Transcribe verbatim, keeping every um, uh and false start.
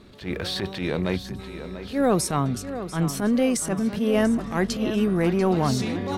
A city, a nation. Hero Songs on Sunday, seven p.m. R T E Radio one.